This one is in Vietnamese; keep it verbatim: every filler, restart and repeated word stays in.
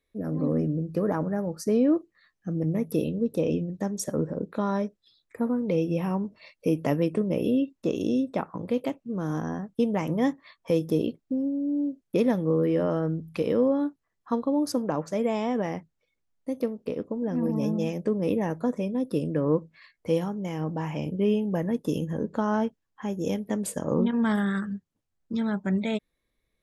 là người mình chủ động ra một xíu, và mình nói chuyện với chị, mình tâm sự thử coi có vấn đề gì không. Thì tại vì tôi nghĩ chỉ chọn cái cách mà im lặng á, thì chỉ chỉ là người ờ, kiểu không có muốn xung đột xảy ra á bà. Nói chung kiểu cũng là người nhẹ Ừ. nhàng, tôi nghĩ là có thể nói chuyện được. Thì hôm nào bà hẹn riêng bà nói chuyện thử coi, hai chị em tâm sự. nhưng mà nhưng mà vấn đề